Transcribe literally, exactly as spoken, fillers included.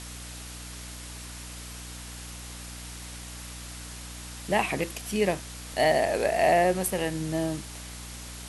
لا، حاجات كتيرة. آه، آه، مثلا